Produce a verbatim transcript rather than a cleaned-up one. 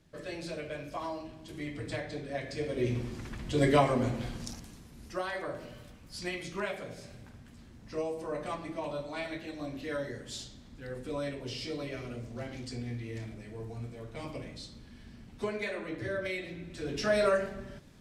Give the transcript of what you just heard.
Things that have been found to be protected activity to the government. Driver, his name's Griffith, drove for a company called Atlantic Inland Carriers. They're affiliated with Shilley out of Remington, Indiana. They were one of their companies. Couldn't get a repair made to the trailer.